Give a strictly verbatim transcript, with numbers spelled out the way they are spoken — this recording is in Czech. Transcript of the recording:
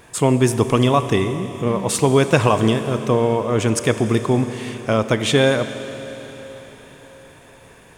Slon bys doplnila ty, oslovujete hlavně to ženské publikum, takže